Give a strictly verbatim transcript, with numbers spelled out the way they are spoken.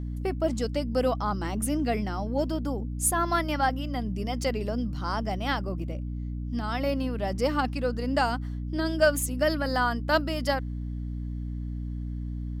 Paper ಜೊತೆಗ್ ಬರೋ ಆ ಮ್ಯಾಗಜೀನ್‌ಗಳ್ನ ಓದೋದು ಸಾಮಾನ್ಯವಾಗಿ ನನ್ ದಿನಚರಿಲೊಂದ್ ಭಾಗನೇ ಆಗೋಗಿದೆ. ನಾಳೆ ನೀವ್ ರಜೆ ಹಾಕಿರೋದ್ರಿಂದ ನಂಗವ್ ಸಿಗಲ್ವಲ ಅಂತ ಬೇಜಾರು.